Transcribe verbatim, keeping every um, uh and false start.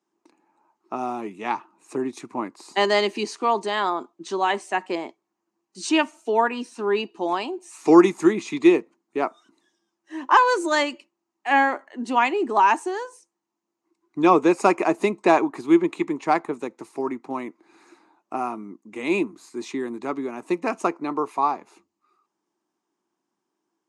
Uh, yeah, thirty-two points. And then if you scroll down, July second, did she have forty-three points? forty-three, she did. Yep. I was like, er, do I need glasses? No, that's like, I think that, because we've been keeping track of like the forty-point um, games this year in the W, and I think that's like number five.